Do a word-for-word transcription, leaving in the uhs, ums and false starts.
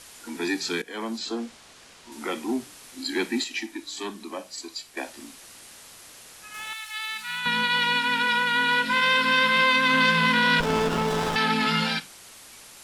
Композиция Эванса в году две тысячи пятьсот двадцать пятом.